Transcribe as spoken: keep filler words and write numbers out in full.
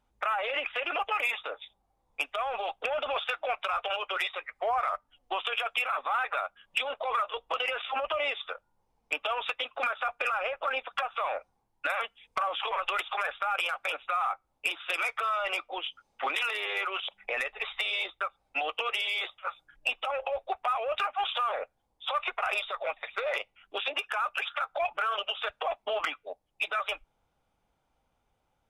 para eles serem motoristas. Então, quando você contrata um motorista de fora, você já tira a vaga de um cobrador que poderia ser um motorista. Então, você tem que começar pela requalificação, né? Para os cobradores começarem a pensar em ser mecânicos, funileiros, eletricistas, motoristas. Então, ocupar outra função. Só que para isso acontecer, o sindicato está cobrando do setor público e das empresas